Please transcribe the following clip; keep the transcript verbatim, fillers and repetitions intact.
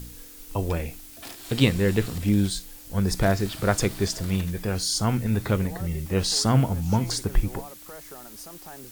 away. Again, there are different views on this passage, but I take this to mean that there are some in the covenant community, there's some amongst the people